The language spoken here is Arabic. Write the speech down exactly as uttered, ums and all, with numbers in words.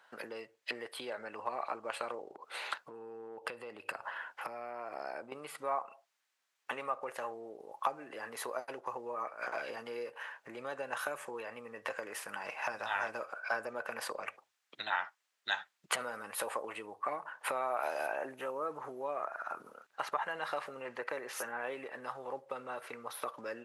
ال- التي يعملها البشر و- وكذلك. فبالنسبة لما قلته قبل، يعني سؤالك هو آه، يعني لماذا نخاف يعني من الذكاء الاصطناعي؟ هذا نعم هذا هذا ما كان سؤالك. نعم نعم تماما، سوف أجيبك. فالجواب هو أصبحنا نخاف من الذكاء الاصطناعي لأنه ربما في المستقبل